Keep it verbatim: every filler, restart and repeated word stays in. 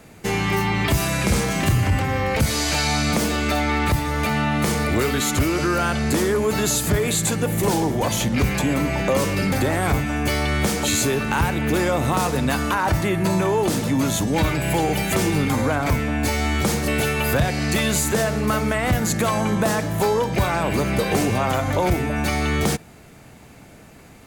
Well, he stood right there with his face to the floor while she looked him up and down. She said, I declare, Holly, now I didn't know you was one for fooling around. Fact is that my man's gone back for a while up the Ohio.